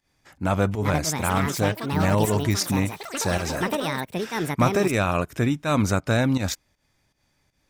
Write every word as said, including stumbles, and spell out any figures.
Na webové stránce neologismy tečka cé zet. Materiál, který tam za téměř